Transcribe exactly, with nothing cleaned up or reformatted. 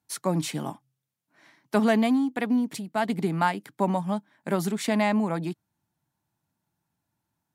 Skončilo. Tohle není první případ, kdy Mike pomohl rozrušenému rodiči